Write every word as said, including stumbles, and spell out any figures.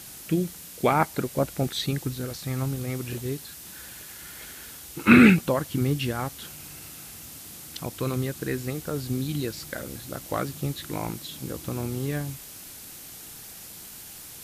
quatro, quatro ponto cinco de zero a cem, não me lembro direito. Torque imediato. Autonomia trezentas milhas, cara. Isso dá quase quinhentos quilômetros de autonomia.